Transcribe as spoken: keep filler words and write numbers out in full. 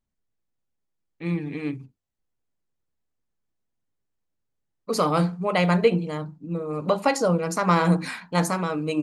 Ừ, ừ. Ôi giời ơi, mua đáy bán đỉnh thì là ừ, perfect rồi, làm sao mà làm sao mà mình